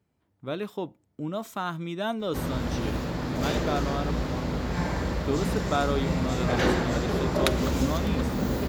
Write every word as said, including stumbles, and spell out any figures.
ولی خب اونا فهمیدن داستان چیه. من این برنامه رو درسته برای اونا دارم، ولی خطاب به اونا نیست.